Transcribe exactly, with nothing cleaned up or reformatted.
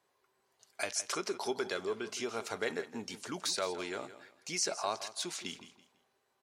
Als dritte Gruppe der Wirbeltiere verwendeten die Flugsaurier diese Art zu fliegen.